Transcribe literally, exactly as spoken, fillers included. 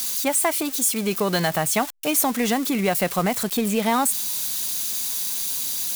Il y a sa fille qui suit des cours de natation et son plus jeune qui lui a fait promettre qu'ils iraient ensemble.